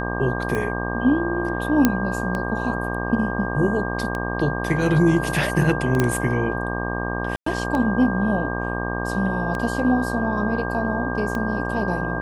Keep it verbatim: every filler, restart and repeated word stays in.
多くて、うーん、そうなんですね。ごはく。うんうん。もうちょっと手軽に行きたいなと思うんですけど、確かにでも、その私もそのアメリカのディズニー、海外の